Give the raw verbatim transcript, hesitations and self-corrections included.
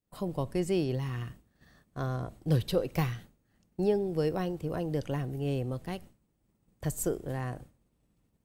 không có cái gì là uh, nổi trội cả. Nhưng với Oanh thì Oanh được làm nghề một cách thật sự là